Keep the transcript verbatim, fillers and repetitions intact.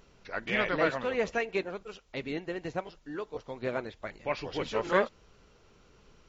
Aquí no te la historia está en que nosotros, evidentemente, estamos locos con que gane España. Por supuesto. Pues eso no es...